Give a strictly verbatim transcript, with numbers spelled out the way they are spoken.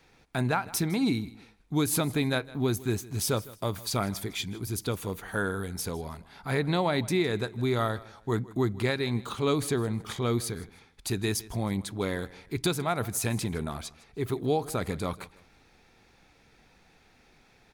And that to me was something that was the, the stuff of science fiction. It was the stuff of Her and so on. I had no idea that we are, we're, we're getting closer and closer to this point where it doesn't matter if it's sentient or not. If it walks like a duck,